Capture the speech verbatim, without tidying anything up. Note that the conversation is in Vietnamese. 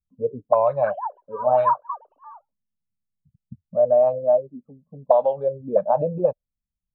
Nghĩa thì có nha. Ở ngoài ngoài này anh ấy thì không không có bông điên điển, à điên điển